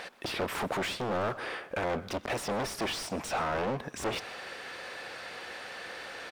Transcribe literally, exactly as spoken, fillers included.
ich glaube Fukushima, äh, die pessimistischsten Zahlen,